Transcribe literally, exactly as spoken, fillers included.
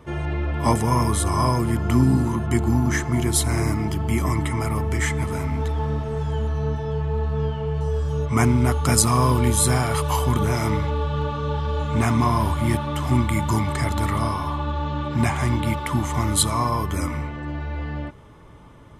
آوازهای دور به گوش میرسند بی آنکه مرا بشنوند. من نه غزالی زخم خوردم، نه ماهی تنگی گم کرده راه، نهنگی طوفان زادم.